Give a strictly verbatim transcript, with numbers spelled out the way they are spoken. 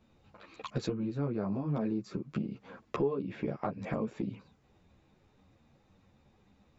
As a result, you are more likely to be poor if you are unhealthy.